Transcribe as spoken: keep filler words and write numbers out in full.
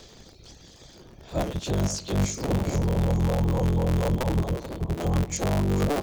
هر کس که شور شور